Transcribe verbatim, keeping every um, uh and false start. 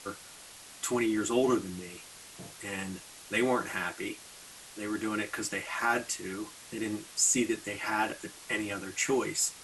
twenty years older than me, and they weren't happy. They were doing it because they had to. They didn't see that they had any other choice.